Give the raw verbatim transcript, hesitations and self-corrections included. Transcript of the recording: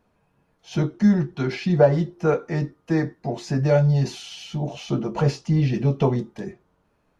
Ce culte shivaïte était pour ces derniers source de prestige et d'autorité.